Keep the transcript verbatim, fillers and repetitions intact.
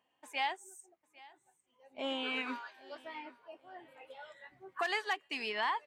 Gracias. Eh, ¿Cuál es la actividad